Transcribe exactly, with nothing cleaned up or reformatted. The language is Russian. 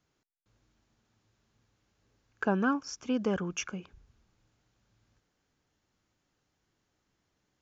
канал с три дэ ручкой